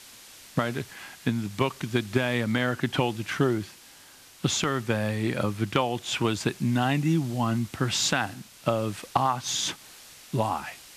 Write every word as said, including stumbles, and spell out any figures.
right? In the book of the day, America Told the Truth, a survey of adults was that ninety-one percent of us lie.